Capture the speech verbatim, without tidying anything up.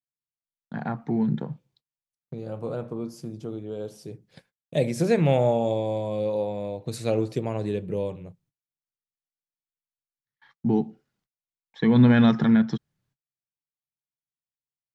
Eh, appunto. Quindi è una, è una produzione di giochi diversi. Eh, chissà se mo... questo sarà l'ultimo anno di LeBron. Boh, secondo me è un altro annetto.